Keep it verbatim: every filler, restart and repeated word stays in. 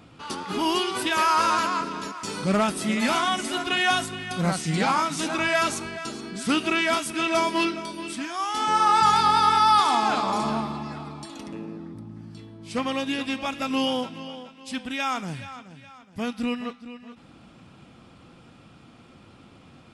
Mulți ani, grații ani să trăiască, grații ani să trăiască, să trăiască la mulți ani. Și o melodie din partea lui Ciprian pentru